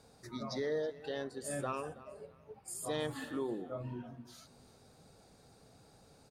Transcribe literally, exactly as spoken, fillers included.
Trigère, quinze cents Saint-Flour.